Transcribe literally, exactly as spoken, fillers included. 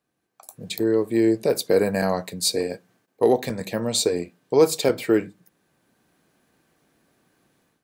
Material view, that's better, now I can see it. But what can the camera see? Well, let's tab through